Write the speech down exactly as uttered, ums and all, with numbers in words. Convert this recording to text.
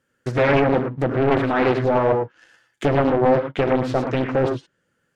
there when the, the Brewers might as well give them a look, give them something close